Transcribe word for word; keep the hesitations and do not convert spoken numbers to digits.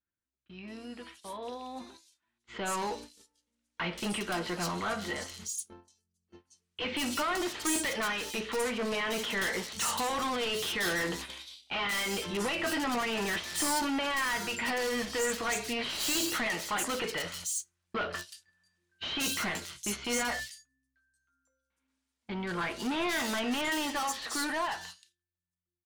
Beautiful. So, I think you guys are going to love this. If you've gone to sleep at night before your manicure is totally cured, and you wake up in the morning and you're so mad because there's like these sheet prints, like look at this. Look, sheet prints. Do you see that? And you're like, man, my mani's all screwed up.